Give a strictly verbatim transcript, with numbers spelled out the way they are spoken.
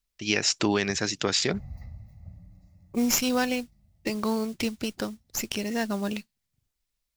¿Harías tú en esa situación? Mm, Sí, vale, tengo un tiempito. Si quieres, hagámosle.